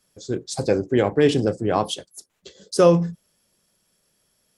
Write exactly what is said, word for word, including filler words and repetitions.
such as free operations and free objects. So